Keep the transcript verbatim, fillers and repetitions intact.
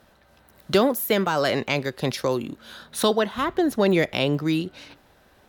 Don't sin by letting anger control you. So what happens when you're angry